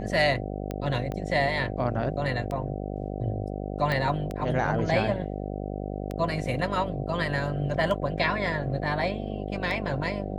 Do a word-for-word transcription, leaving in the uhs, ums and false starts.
chín xe. O N chín xe nha. Con này là con ừ. Con này là ông ông, ông lấy trời. Con này xịn lắm ông. Con này là người ta lúc quảng cáo nha, người ta lấy cái máy mà máy